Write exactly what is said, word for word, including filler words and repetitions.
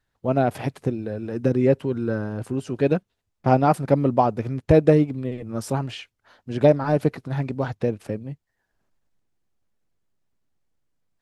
وانا في حته ال- الاداريات والفلوس وكده، فهنعرف نكمل بعض. لكن التالت ده هيجي منين؟ انا الصراحه مش مش جاي معايا فكره ان احنا نجيب واحد تالت، فاهمني؟